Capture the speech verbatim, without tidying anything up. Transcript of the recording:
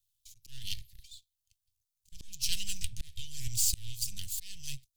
for party actors. For those gentlemen that brought only themselves and their family,